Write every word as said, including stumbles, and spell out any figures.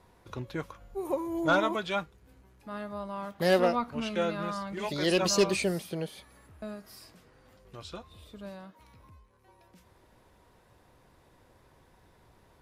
Sıkıntı yok. Merhaba Can. Merhabalar. Merhaba. Hoş geldiniz. Ya. Yok, yere bir şey düşünmüşsünüz. Evet. Nasıl? Şuraya.